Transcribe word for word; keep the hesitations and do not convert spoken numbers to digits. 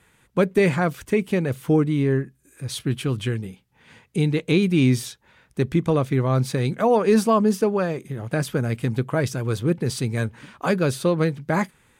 But they have taken a forty-year spiritual journey. In the eighties, the people of Iran saying, oh, Islam is the way. You know, that's when I came to Christ. I was witnessing, and I got so much back.